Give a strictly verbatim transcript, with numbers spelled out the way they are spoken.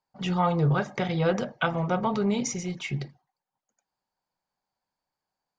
durant une brève période avant d'abandonner ses études.